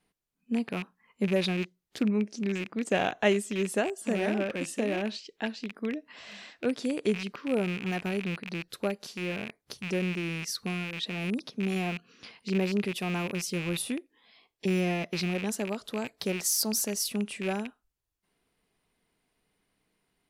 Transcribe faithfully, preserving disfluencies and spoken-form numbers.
D'accord. Et ben j'invite tout le monde qui nous écoute à, à essayer ça. Ça ouais, a l'air, ouais, ça a l'air archi, archi cool. Ok. Et du coup, euh, on a parlé donc de toi qui euh, qui donne des soins chamaniques, mais euh, j'imagine que tu en as aussi reçu. Et, euh, et j'aimerais bien savoir toi quelles sensations tu as